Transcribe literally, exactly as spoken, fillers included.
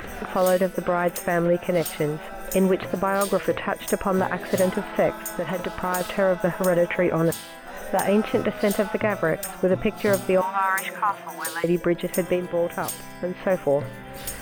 followed of the bride's family connections, in which the biographer touched upon the accident of sex that had deprived her of the hereditary honour. The ancient descent of the Gavericks, with a picture of the old Irish castle where Lady Bridget had been brought up, and so forth.